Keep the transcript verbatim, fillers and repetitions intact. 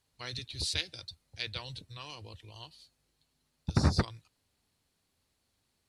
Why did you say that? I don't know about love. This is an